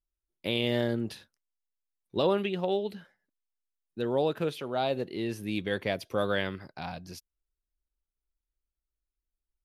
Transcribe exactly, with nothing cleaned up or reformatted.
And lo and behold, the roller coaster ride that is the Bearcats program uh, just